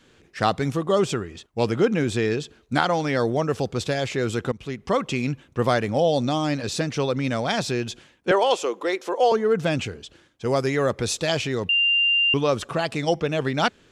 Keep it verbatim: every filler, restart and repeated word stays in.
shopping for groceries. Well, the good news is, not only are wonderful pistachios a complete protein, providing all nine essential amino acids, they're also great for all your adventures. So whether you're a pistachio who loves cracking open every nut,